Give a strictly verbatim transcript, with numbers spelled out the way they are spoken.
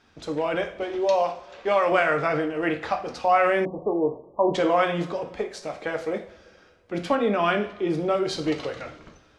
to ride it, but you are you are aware of having to really cut the tyre in to sort of hold your line, and you've got to pick stuff carefully. But a twenty-nine is noticeably quicker.